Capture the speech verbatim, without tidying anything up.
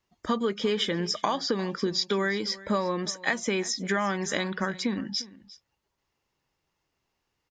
Publications also include stories, poems, essays, drawings, and cartoons.